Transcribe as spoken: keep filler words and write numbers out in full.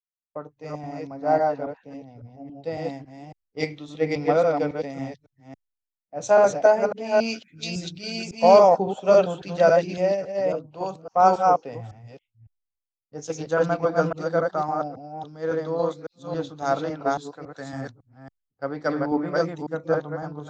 पढ़ते हैं, मज़ाक करते हैं, घूमते हैं, एक दूसरे की मदद करते हैं। ऐसा लगता है कि ज़िंदगी और खूबसूरत होती जा रही है जब दोस्त पास होते हैं। जैसे कि जब मैं कोई गलती करता हूँ, तो मेरे दोस्त मुझे सुधारने की कोशिश करते हैं। कभी-कभी वो भी गलती करते हैं तो मैं उनको